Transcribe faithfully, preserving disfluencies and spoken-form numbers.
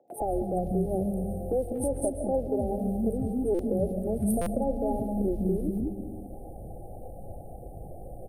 पाई जाती है। एक सौ सत्तर ग्राम प्री-प्रोसेस्ड में सत्रह ग्राम प्रोटीन